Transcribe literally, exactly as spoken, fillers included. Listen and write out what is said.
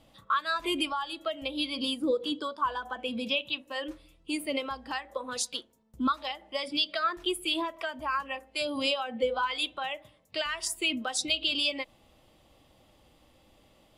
अनाथे दिवाली पर नहीं रिलीज होती तो थालापति विजय की फिल्म ही सिनेमा घर पहुंचती, मगर रजनीकांत की सेहत का ध्यान रखते हुए और दिवाली पर क्लैश से बचने के लिए